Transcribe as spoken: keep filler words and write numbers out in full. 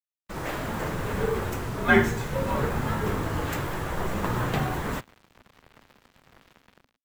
Next.